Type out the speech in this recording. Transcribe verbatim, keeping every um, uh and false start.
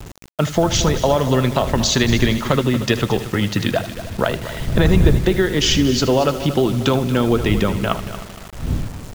Unfortunately, a lot of learning platforms today make it incredibly difficult for you to do that, right? And I think the bigger issue is that a lot of people don't know what they don't know.